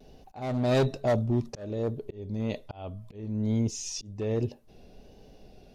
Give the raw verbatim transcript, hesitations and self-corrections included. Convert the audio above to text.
Ahmed Abou Taleb est né à Beni Sidel.